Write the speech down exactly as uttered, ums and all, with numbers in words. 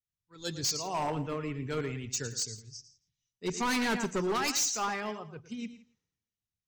religious at all and don't even go to any church service, they find out that the lifestyle of the people